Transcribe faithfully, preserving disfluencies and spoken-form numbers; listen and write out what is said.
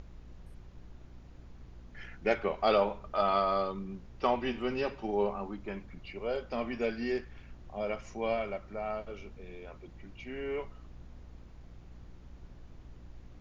D'accord. Alors, euh, tu as envie de venir pour un week-end culturel, tu as envie d'allier à la fois la plage et un peu de culture.